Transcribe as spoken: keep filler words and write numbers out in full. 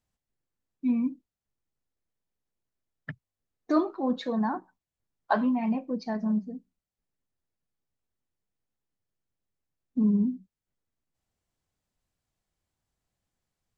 हम्म। तुम पूछो ना। अभी मैंने पूछा तुमसे। हम्म।